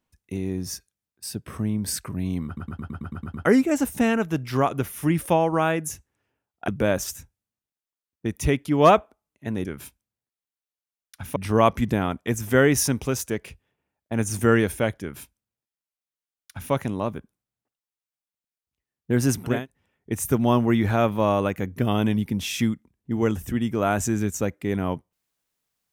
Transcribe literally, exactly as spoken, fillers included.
is Supreme Scream. Are you guys a fan of the drop, the free fall rides? The best. They take you up and they drop you down. It's very simplistic and it's very effective. I fucking love it. There's this brand. It's the one where you have uh, like a gun and you can shoot. You wear the three D glasses. It's like, you know,